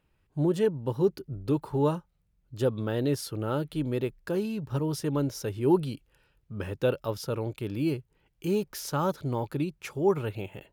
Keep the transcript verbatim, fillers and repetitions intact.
मुझे बहुत दुख हुआ जब मैंने सुना कि मेरे कई भरोसेमंद सहयोगी बेहतर अवसरों के लिए एक साथ नौकरी छोड़ रहे हैं।